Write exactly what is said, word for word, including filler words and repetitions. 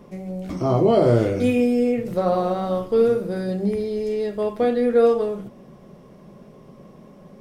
Ah ouais. Il va revenir auprès du loro.